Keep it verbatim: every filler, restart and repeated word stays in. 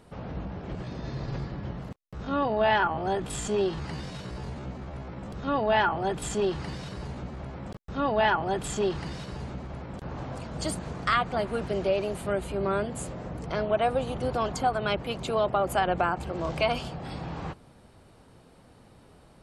Oh well, let's see. Oh well, let's see. Oh well, let's see. Just act like we've been dating for a few months. And whatever you do, don't tell them I picked you up outside a bathroom, okay?